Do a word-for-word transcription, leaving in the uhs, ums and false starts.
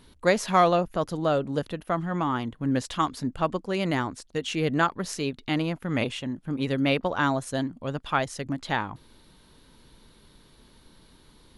Grace Harlow felt a load lifted from her mind when Miz Thompson publicly announced that she had not received any information from either Mabel Allison or the Pi Sigma Tau.